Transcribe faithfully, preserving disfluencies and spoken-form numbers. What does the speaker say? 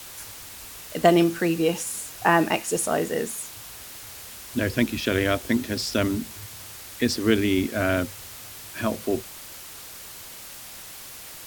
than in previous um, exercises. No, thank you, Shelley. I think it's um, it's a really uh, helpful